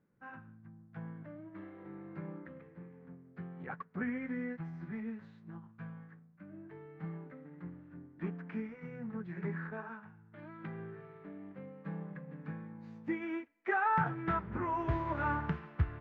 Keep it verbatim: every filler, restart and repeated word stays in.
Як привід звісно, відкинуть гріха, стійка напруга,